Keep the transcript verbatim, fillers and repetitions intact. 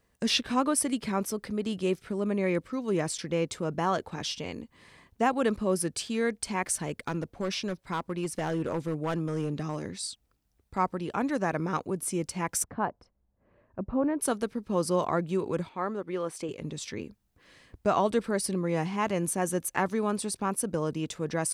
A Chicago City Council committee gave preliminary approval yesterday to a ballot question that would impose a tiered tax hike on the portion of properties valued over one million dollars. Property under that amount would see a tax cut. Opponents of the proposal argue it would harm the real estate industry. But Alderperson Maria Hadden says it's everyone's responsibility to address